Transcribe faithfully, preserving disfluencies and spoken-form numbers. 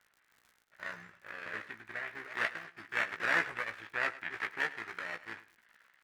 En, uh, Een beetje bedreigende associatie. Ja, bedreigende associatie, dat klopt inderdaad. Dus